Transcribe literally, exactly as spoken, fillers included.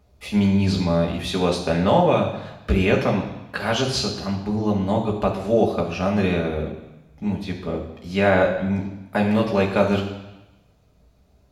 феминизма и всего остального, при этом, кажется, там было много подвоха в жанре, ну, типа, я I'm not like other